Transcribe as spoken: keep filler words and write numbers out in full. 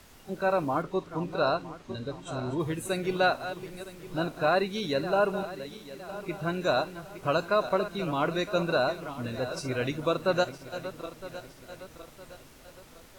ಅಲಂಕಾರ ಮಾಡ್ಕೋತ ಕುಂತ್ರ ನಂಗ ಚೂರು ಹಿಡಿಸಂಗಿಲ್ಲ. ನನ್ ಕಾರಿಗೆ ಎಲ್ಲಾರು ಹಂಗ ಫಳಕ ಫಳಕಿ ಮಾಡ್ಬೇಕಂದ್ರ ನಂಗ ಚಿರಡಿಗೆ ಬರ್ತದ.